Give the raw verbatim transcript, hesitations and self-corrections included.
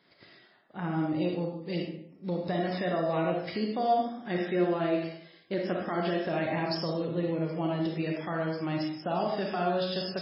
Um, it will it will benefit a lot of people. I feel like it's a project that I absolutely would have wanted to be a part of myself if I was just a